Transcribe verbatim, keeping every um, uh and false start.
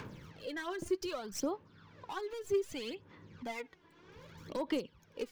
in our city also, always we say that okay, if